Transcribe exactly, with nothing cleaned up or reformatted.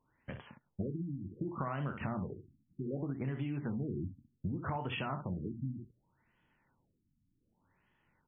Whether you do true crime or comedy, celebrity interviews or news, you call the shots on the